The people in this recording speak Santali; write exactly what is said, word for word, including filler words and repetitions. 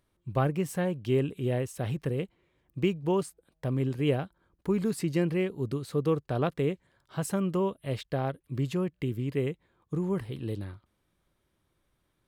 ᱵᱟᱨᱜᱮᱥᱟᱭ ᱜᱮᱞ ᱮᱭᱟᱭ ᱥᱟᱹᱦᱤᱛ ᱨᱮ ᱵᱤᱜᱽ ᱵᱚᱥ ᱛᱟᱢᱤᱞ ᱨᱮᱭᱟᱜ ᱯᱩᱭᱞᱩ ᱥᱤᱡᱚᱱ ᱨᱮ ᱩᱫᱩᱜ ᱥᱚᱫᱚᱨ ᱛᱟᱞᱟᱛᱮ ᱦᱟᱥᱟᱱ ᱫᱚ ᱥᱴᱟᱨ ᱵᱤᱡᱚᱭ ᱴᱤᱵᱷᱤ ᱨᱮᱭ ᱨᱩᱣᱟᱹᱲ ᱦᱮᱡ ᱞᱮᱱᱟ ᱾